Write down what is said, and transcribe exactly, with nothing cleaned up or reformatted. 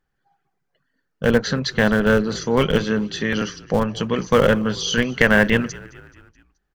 Elections Canada is the sole agency responsible for administering Canadian